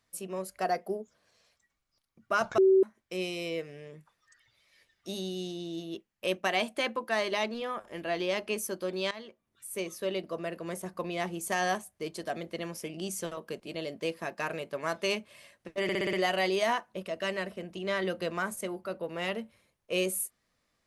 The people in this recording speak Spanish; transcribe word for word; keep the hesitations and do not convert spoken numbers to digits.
decimos caracú, papa, eh, y eh, para esta época del año, en realidad que es otoñal, se suelen comer como esas comidas guisadas. De hecho, también tenemos el guiso que tiene lenteja, carne, tomate. Pero la realidad es que acá en Argentina lo que más se busca comer es